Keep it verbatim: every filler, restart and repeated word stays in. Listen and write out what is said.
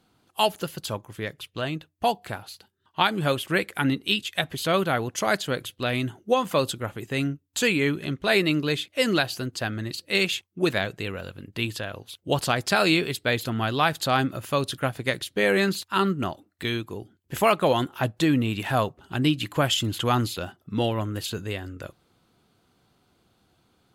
of the Photography Explained podcast. I'm your host Rick, and in each episode I will try to explain one photographic thing to you in plain English in less than ten minutes-ish without the irrelevant details. What I tell you is based on my lifetime of photographic experience and not Google. Before I go on, I do need your help. I need your questions to answer. More on this at the end though.